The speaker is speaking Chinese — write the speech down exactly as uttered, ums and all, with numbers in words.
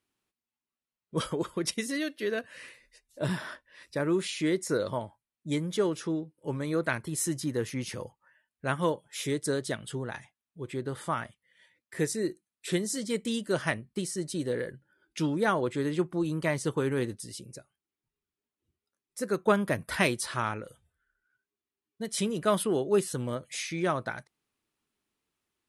我我其实就觉得，呃，假如学者齁研究出我们有打第四剂的需求，然后学者讲出来，我觉得 fine。可是全世界第一个喊第四剂的人，主要我觉得就不应该是辉瑞的执行长，这个观感太差了。那请你告诉我，为什么需要打？